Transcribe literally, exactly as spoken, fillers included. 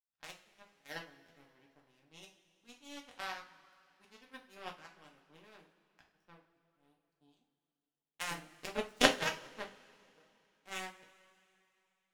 I think Hannah was so really believe me. We did um we did a review on that one. I believe it was episode nineteen. And it was just us. And